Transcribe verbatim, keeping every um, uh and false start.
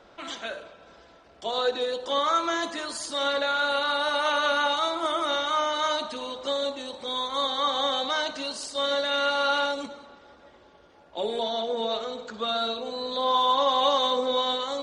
قد قامت الصلاة قد قامت الصلاة الله أكبر الله